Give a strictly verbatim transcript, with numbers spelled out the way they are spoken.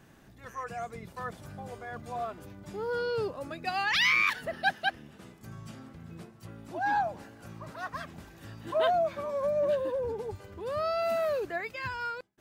Gifford Albie's first polar bear plunge. Woo! Oh my god! Woo! Woo! Woo! There he goes!